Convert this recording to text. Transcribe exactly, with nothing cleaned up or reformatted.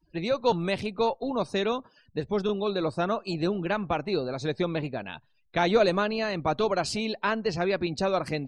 Perdió con México uno cero después de un gol de Lozano y de un gran partido de la selección mexicana. Cayó Alemania, empató Brasil, antes había pinchado Argentina.